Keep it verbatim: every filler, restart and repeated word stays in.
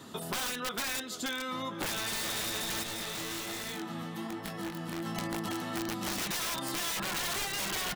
find revenge to pay.